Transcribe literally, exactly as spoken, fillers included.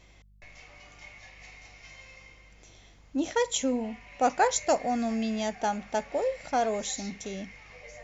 не хочу пока что он у меня там такой хорошенький